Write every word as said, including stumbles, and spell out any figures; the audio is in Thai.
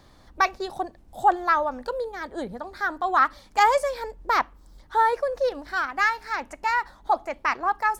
บางทีคนคนเราอ่ะมันก็มีงานอื่นที่ต้องทำปะวะแกให้ฉันแบบเฮ้ยคุณขิมค่ะได้ค่ะจะแก้หก เจ็ด แปดรอบเก้า